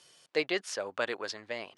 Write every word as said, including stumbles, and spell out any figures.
They did so, but it was in vain.